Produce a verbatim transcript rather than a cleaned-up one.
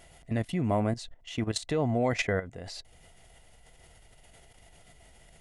In a few moments, she was still more sure of this.